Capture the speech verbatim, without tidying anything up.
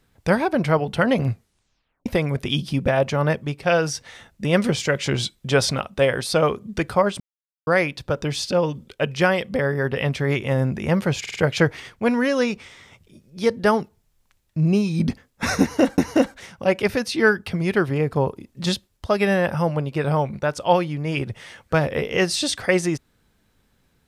they're having trouble turning anything with the E Q badge on it because the infrastructure's just not there. So the car's great, but there's still a giant barrier to entry in the infrastructure when really you don't need. Like if it's your commuter vehicle, just plug it in at home when you get home. That's all you need. But it's just crazy